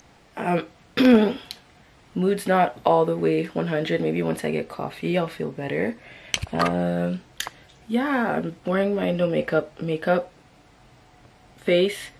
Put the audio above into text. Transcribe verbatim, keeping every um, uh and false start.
Um, mood's not all the way one hundred. Maybe once I get coffee, I'll feel better. Um, yeah, I'm wearing my no makeup makeup face